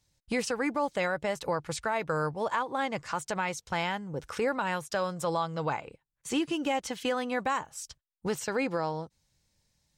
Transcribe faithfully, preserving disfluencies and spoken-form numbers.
Your Cerebral therapist or prescriber will outline a customized plan with clear milestones along the way, so you can get to feeling your best. With Cerebral,